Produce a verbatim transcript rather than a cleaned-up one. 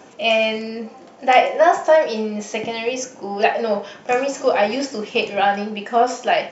and like last time in secondary school like no primary school I used to hate running because like